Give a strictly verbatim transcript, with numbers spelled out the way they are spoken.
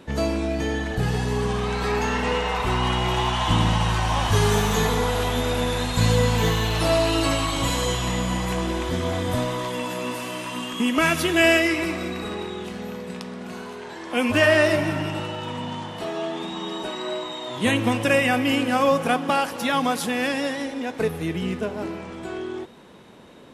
Imaginei, andei e encontrei a minha outra parte, alma gêmea preferida.